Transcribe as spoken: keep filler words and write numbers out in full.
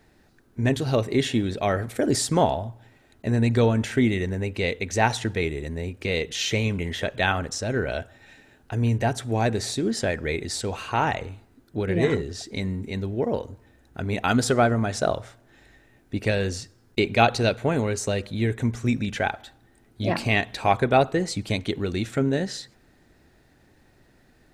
mental health issues are fairly small, and then they go untreated, and then they get exacerbated, and they get shamed and shut down, et cetera. I mean, that's why the suicide rate is so high, what it yeah. is in, in the world. I mean, I'm a survivor myself, because it got to that point where it's like, you're completely trapped. You yeah. can't talk about this. You can't get relief from this.